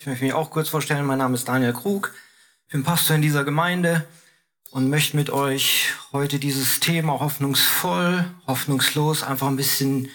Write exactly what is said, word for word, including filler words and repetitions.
Ich möchte mich auch kurz vorstellen, mein Name ist Daniel Krug, ich bin Pastor in dieser Gemeinde und möchte mit euch heute dieses Thema hoffnungsvoll, hoffnungslos einfach ein bisschen